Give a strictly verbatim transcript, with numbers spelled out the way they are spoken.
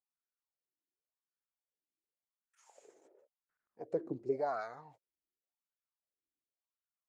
Esta es complicada, ¿no?